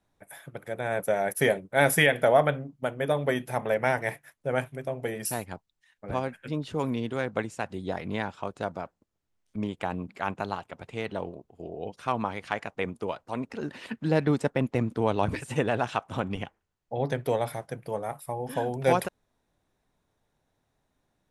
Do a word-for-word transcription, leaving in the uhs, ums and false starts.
มันก็น่าจะเสี่ยงอ่าเสี่ยงแต่ว่ามันมันไม่ต้องไปทำอะไรมากไงใช่ไหมไม่ต้องไปใช่ครับอะไรเพราะยิ่งช่วงนี้ด้วยบริษัทใหญ่ๆเนี่ยเขาจะแบบมีการการตลาดกับประเทศเราโหเข้ามาคล้ายๆกับเต็มตัวตอนนี้ก็และดูจะเป็นเต็มตัวร้อยเปอร์เซ็นต์แล้วล่ะครับตอนเนี้ยโอ้เต็มตัวแล้วครับเต็มตัวแล้วเขาเขาเงินเพราะว่า